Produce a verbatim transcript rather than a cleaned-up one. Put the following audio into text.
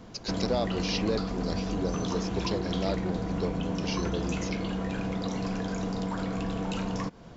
W trawę ślepły na chwilę, zaskoczony nagłą widownią naszej realicji.